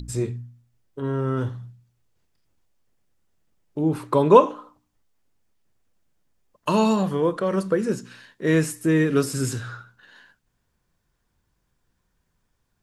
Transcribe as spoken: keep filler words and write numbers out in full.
Sí. Ah, uf, ¿Congo? Oh, me voy a acabar los países. Este, los...